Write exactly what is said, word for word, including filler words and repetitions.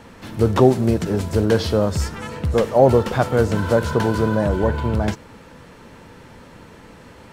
The goat meat is delicious. The, all the peppers and vegetables in there working nice.